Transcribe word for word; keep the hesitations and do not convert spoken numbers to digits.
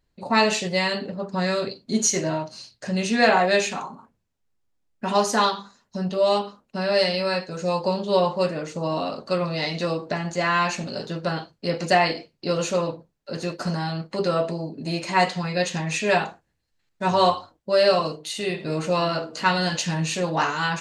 花的时间和朋友一起的肯定是越来越少嘛。然后像很多朋友也因为比如说工作或者说各种原因就搬家什么的，就搬也不在，有的时候呃就可能不得不离开同一个城市。然后我也有去，比如说他们的城市玩啊